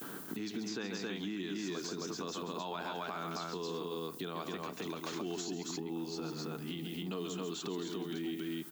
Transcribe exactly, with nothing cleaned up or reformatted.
He's been saying for years, like since the first one, oh, I have plans for, you know, I think I think like four sequels, and he he knows what the stories will be.